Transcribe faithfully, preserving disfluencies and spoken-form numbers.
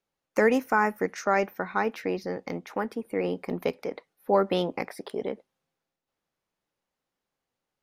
Thirty-five were tried for high treason and twenty-three convicted, four being executed.